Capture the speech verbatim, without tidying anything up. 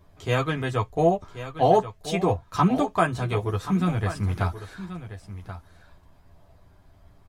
계약을 맺었고 어업 지도 감독관 자격으로 승선을 했습니다.